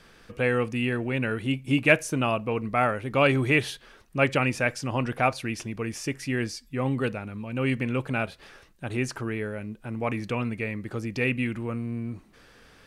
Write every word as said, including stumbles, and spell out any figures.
Player of the Year winner, he he gets the nod, Beauden Barrett, a guy who hit, like Johnny Sexton, one hundred caps recently, but he's six years younger than him. I know you've been looking at at his career and, and what he's done in the game, because he debuted when